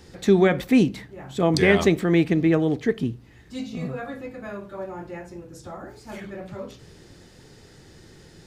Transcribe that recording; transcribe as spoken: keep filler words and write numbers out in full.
two webbed feet. Yeah. So yeah. dancing for me can be a little tricky. Did you ever think about going on Dancing with the Stars? Have you been approached?